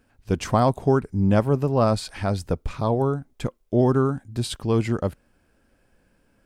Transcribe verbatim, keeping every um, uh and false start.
The trial court nevertheless has the power to order disclosure of